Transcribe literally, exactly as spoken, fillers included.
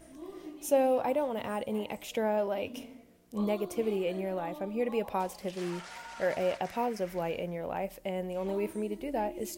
So I don't want to add any extra, like, negativity in your life. I'm here to be a positivity or a, a positive light in your life, and the only way for me to do that is